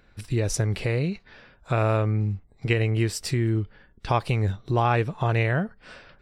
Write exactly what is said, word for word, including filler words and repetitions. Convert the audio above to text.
the S M K, um, getting used to talking live on air.